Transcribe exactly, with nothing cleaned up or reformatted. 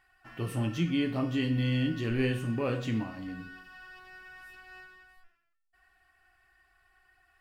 도송지기 담제는 제외 숨바지 마인